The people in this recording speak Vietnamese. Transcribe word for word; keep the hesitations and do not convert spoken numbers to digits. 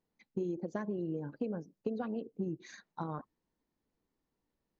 Thì thật ra thì, ờ, khi mà kinh doanh ấy thì, ờ